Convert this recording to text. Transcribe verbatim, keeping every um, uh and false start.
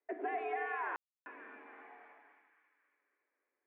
Say yeah!